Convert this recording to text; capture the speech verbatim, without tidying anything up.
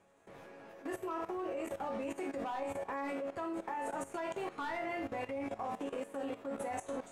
This smartphone is a basic device and it comes as a slightly higher end variant of the Acer Liquid Zest, which